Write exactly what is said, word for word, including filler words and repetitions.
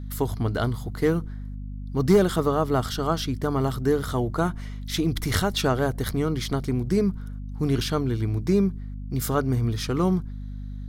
הפוך מדען חוקר, מודיע לחבריו להכשרה שאיתם הלך דרך ארוכה, שעם פתיחת שערי הטכניון לשנת לימודים, הוא נרשם ללימודים, נפרד מהם לשלום,